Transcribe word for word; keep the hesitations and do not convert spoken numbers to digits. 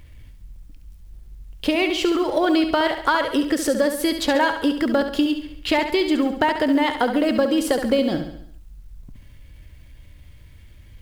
खेढ शुरू होने पर हर इक सदस्य छड़ा इक बक्खी क्षैतिज रूपै कन्नै अगड़े बधी सकदे न।